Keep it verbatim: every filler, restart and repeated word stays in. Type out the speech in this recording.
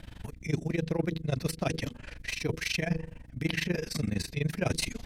І уряд робить недостатньо, щоб ще більше знизити інфляцію.